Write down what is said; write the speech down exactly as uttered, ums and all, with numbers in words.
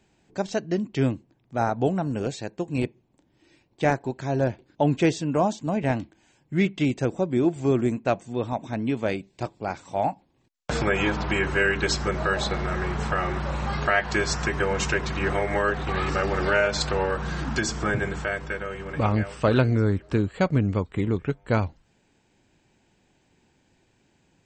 cấp sách đến trường và bốn năm nữa sẽ tốt nghiệp. Cha của Kyler, ông Jason Ross nói rằng duy trì thời khóa biểu vừa luyện tập vừa học hành như vậy thật là khó. Definitely, you have to be a very disciplined person. I mean, from practice to going straight to do your homework, you know, you might want to rest or discipline in the fact that oh, you want to. Bạn phải là người tự khắc mình vào kỷ luật rất cao.